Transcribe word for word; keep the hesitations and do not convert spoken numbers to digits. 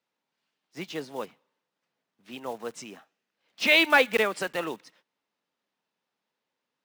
Ziceți voi, vinovăția. Ce-i mai greu să te lupți?